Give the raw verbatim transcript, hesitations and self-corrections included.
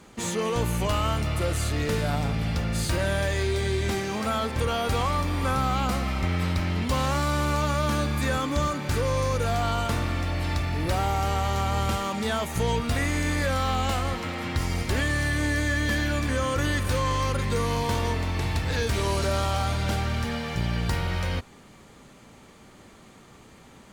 Solo fantasia, sei un'altra donna, ma ti amo ancora, la mia follia, il mio ricordo, ed ora